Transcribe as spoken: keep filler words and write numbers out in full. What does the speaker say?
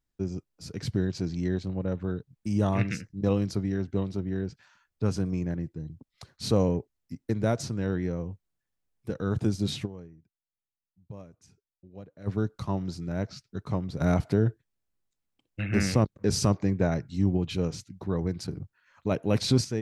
experiences years and whatever, eons, mm-hmm. millions of years, billions of years, doesn't mean anything. So in that scenario, the earth is destroyed, but whatever comes next or comes after mm-hmm. is some is something that you will just grow into. Like, let's just say